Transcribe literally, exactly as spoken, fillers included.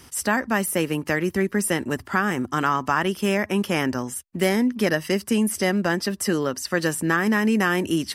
Start by saving thirty-three percent with Prime on all body care and candles. Then get a fifteen-stem bunch of tulips for just nine ninety-nine each